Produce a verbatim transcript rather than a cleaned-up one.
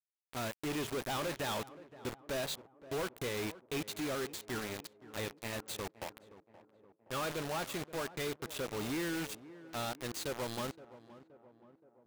Uh, it is without a doubt the best four K H D R experience I have had so far. Now, I've been watching four K for several years uh, and several months.